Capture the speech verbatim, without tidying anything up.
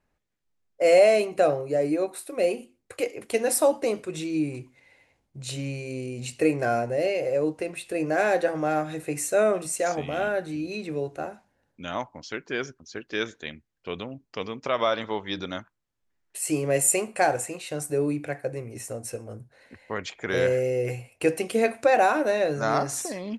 É, então, e aí eu acostumei. Porque, porque não é só o tempo de, de, de treinar, né? É o tempo de treinar, de arrumar a refeição, de se Sim. arrumar, de ir, de voltar. Não, com certeza, com certeza. Tem todo um, todo um trabalho envolvido, né? Sim, mas sem, cara, sem chance de eu ir pra academia esse final de semana. Pode crer. É, que eu tenho que recuperar, né, as Ah, minhas, sim.